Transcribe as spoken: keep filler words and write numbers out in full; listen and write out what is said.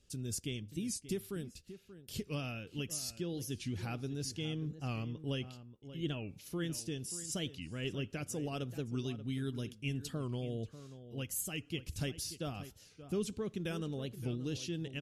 in this game. These different uh like skills that you have in this game, um like you know, for instance, psyche, right? Like that's a lot of the really weird like internal like psychic type stuff. Those are broken down into like volition,